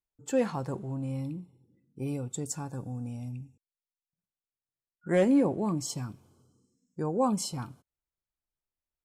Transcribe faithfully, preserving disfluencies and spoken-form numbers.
最好的五年，也有最差的五年。人有妄想，有妄想